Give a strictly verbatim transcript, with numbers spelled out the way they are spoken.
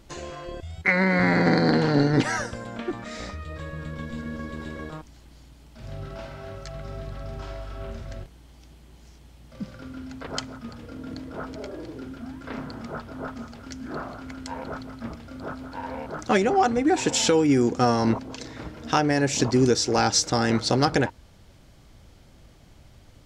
Mm. Oh, you know what? Maybe I should show you um, how I managed to do this last time. So I'm not gonna